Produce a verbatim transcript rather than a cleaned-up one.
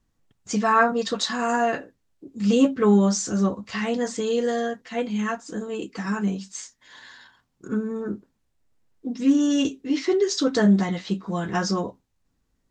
Sie war irgendwie total leblos, also keine Seele, kein Herz, irgendwie gar nichts. Mm, Wie, wie findest du denn deine Figuren? Also,